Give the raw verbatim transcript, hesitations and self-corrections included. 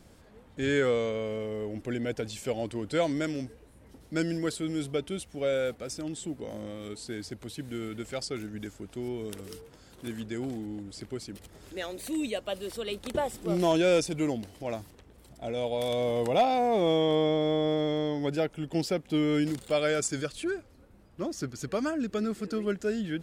Et euh, on peut les mettre à différentes hauteurs, même, on, même une moissonneuse-batteuse pourrait passer en dessous, quoi. C'est, c'est possible de, de faire ça, j'ai vu des photos, euh, des vidéos où c'est possible. Mais en dessous, il n'y a pas de soleil qui passe, quoi. Non, y a, c'est de l'ombre, voilà. Alors euh, voilà, euh, on va dire que le concept, euh, il nous paraît assez vertueux. Non, c'est, c'est pas mal les panneaux photovoltaïques. Je